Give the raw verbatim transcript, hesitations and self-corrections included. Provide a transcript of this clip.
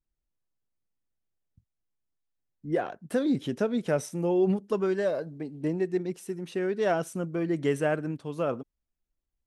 Ya tabii ki tabii ki aslında o umutla böyle be- benim de demek istediğim şey öyle ya, aslında böyle gezerdim tozardım.